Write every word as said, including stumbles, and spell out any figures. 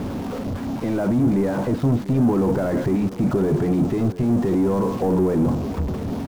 En la Biblia es un símbolo característico de penitencia interior o duelo.